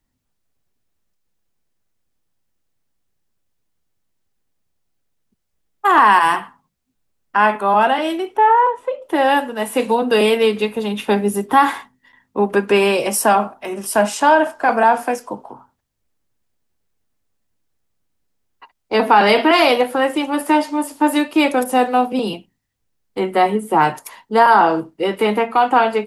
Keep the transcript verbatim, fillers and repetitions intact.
Ah, agora ele tá aceitando, né? Segundo ele, o dia que a gente foi visitar, o bebê é só, ele só chora, fica bravo e faz cocô. Eu falei pra ele, eu falei assim, você acha que você fazia o quê quando você era novinho? Ele dá risada. Não, eu tenho até que contar um dia